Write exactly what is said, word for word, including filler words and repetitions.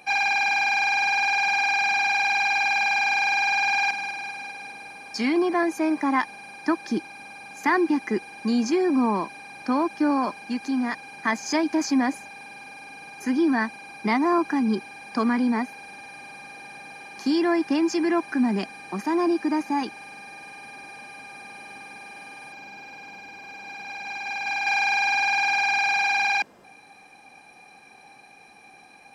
じゅうにばん線からときさんびゃくにじゅうごう東京行きが発車いたします。次は長岡に止まります。黄色い点字ブロックまでお下がりください。